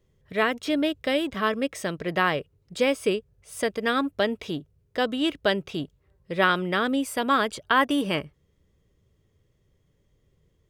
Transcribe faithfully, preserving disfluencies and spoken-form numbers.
राज्य में कई धार्मिक संप्रदाय, जैसे सतनामपंथी, कबीरपंथी, रामनामी समाज आदि हैं।